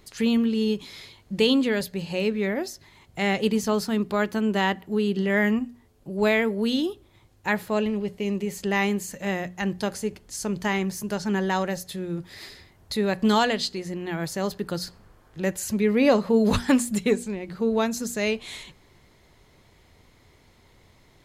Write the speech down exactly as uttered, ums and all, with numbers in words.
extremely dangerous behaviors, uh, it is also important that we learn where we are falling within these lines, uh, and toxic sometimes doesn't allow us to to acknowledge this in ourselves, because let's be real, who wants this? Like, who wants to say,